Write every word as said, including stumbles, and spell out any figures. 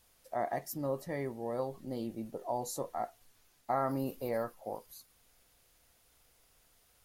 are ex-military Royal Navy but also Army Air Corps.